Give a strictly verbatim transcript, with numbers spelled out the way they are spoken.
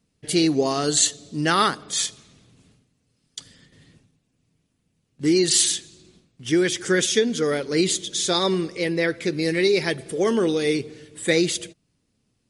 He was not. These Jewish Christians, or at least some in their community, had formerly faced